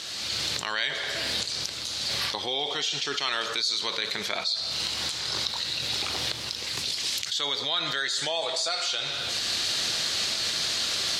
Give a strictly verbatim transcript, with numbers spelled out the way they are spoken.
All right? The whole Christian church on earth, this is what they confess. So with one very small exception,